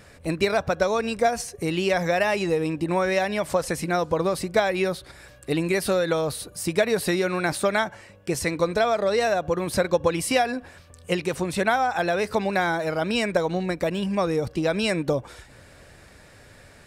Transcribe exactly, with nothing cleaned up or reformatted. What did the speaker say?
En tierras patagónicas, Elías Garay, de veintinueve años, fue asesinado por dos sicarios. El ingreso de los sicarios se dio en una zona que se encontraba rodeada por un cerco policial, el que funcionaba a la vez como una herramienta, como un mecanismo de hostigamiento.